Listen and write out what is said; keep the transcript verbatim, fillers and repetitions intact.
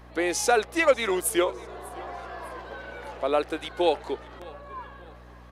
Pensa al tiro di Luzio, palla alta di poco.